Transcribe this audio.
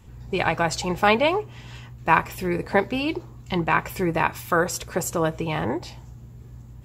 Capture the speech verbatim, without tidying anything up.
the eyeglass chain finding, back through the crimp bead, and back through that first crystal at the end.